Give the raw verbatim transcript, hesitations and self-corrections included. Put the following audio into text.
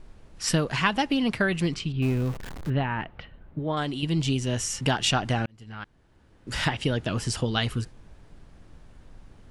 So have that be an encouragement to you that, one, even Jesus got shot down and denied. I feel like that was his whole life, was